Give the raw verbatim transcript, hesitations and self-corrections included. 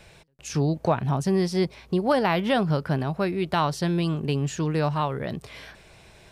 主管，甚至是你未来任何可能会遇到生命灵数六号人，